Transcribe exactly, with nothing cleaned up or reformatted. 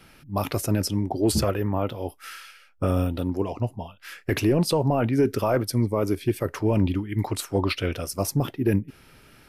macht das dann jetzt in einem Großteil eben halt auch äh, dann wohl auch nochmal. Erklär uns doch mal diese drei beziehungsweise vier Faktoren, die du eben kurz vorgestellt hast. Was macht ihr denn